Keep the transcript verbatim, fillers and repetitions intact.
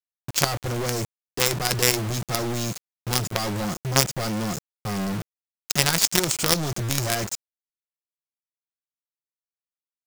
chopping away day by day, week by week, month by month, month by month. Um, and I still struggle with the B HACs.